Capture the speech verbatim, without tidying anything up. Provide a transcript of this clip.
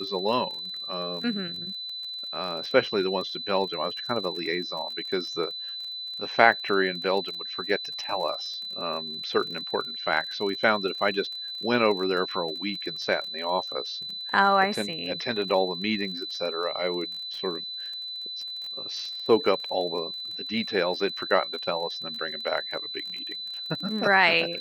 alone, um, mm-hmm. uh, especially the ones to Belgium. I was kind of a liaison because the the factory in Belgium would forget to tell us um, certain important facts. So we found that if I just went over there for a week and sat in the office and oh, I attend, see. attended all the meetings, et cetera, I would sort of uh, soak up all the, the details they'd forgotten to tell us and then bring them back and have a big meeting. Right.